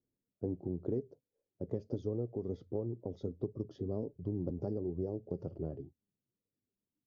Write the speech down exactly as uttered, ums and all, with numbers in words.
En concret, aquesta zona correspon al sector proximal d'un ventall al·luvial quaternari.